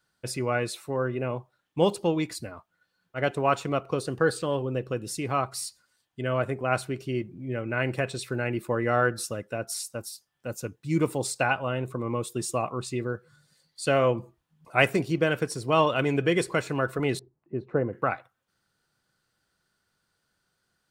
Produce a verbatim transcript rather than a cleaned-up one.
fantasy-wise for, you know, multiple weeks now. I got to watch him up close and personal when they played the Seahawks. You know, I think last week he, you know, nine catches for ninety-four yards. Like that's, that's, that's a beautiful stat line from a mostly slot receiver. So I think he benefits as well. I mean, the biggest question mark for me is, is Trey McBride.